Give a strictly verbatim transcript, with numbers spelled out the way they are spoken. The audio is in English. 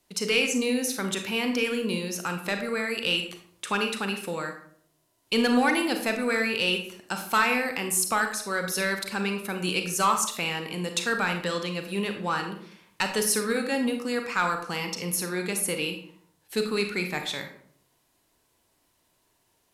Today's news from Japan Daily News on February eighth, twenty twenty-four. In the morning of February eighth, a fire and sparks were observed coming from the exhaust fan in the turbine building of Unit one at the Tsuruga Nuclear Power Plant in Tsuruga City, Fukui Prefecture.